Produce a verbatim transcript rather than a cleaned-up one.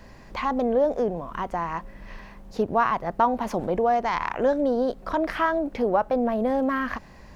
ถ้าเป็นเรื่องอื่นหมออาจจะคิดว่าอาจจะต้องผสมไปด้วยแต่เรื่องนี้ค่อนข้างถือว่าเป็นไมเนอร์มากค่ะ